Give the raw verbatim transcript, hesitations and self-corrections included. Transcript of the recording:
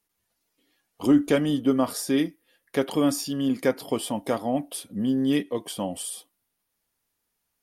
Rue Camille Demarçay, quatre-vingt-six mille quatre cent quarante Migné-Auxances